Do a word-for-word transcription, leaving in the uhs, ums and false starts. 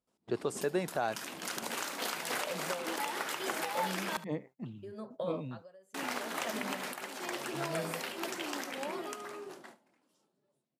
Eu tô sedentário. Eu não... Ó, oh, agora sim.